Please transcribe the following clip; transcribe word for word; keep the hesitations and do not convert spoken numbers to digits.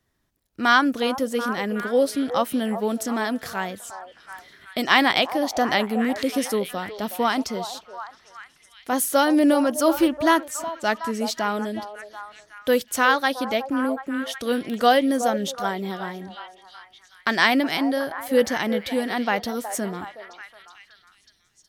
Mom drehte sich in einem großen, offenen Wohnzimmer im Kreis. In einer Ecke stand ein gemütliches Sofa, davor ein Tisch. »Was sollen wir nur mit so viel Platz?« sagte sie staunend. Durch zahlreiche Deckenluken strömten goldene Sonnenstrahlen herein. An einem Ende führte eine Tür in ein weiteres Zimmer.